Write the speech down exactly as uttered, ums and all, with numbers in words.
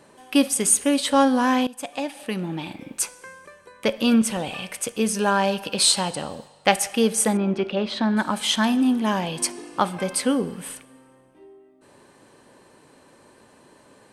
gives a spiritual light every moment. The intellect is like a shadow that gives an indication of shining light of the truth.